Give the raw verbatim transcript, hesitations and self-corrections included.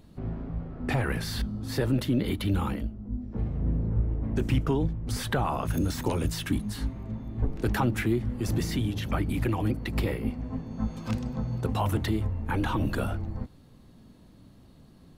Paris, seventeen eighty-nine. The people starve in the squalid streets. The country is besieged by economic decay, the poverty and hunger.